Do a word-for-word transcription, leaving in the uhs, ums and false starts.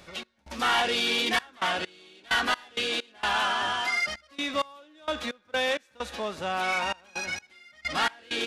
Marina, Marina, Marina, ti voglio al più presto sposare.